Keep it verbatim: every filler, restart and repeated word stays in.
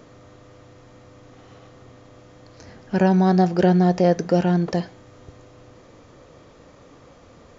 романов гранаты от гаранта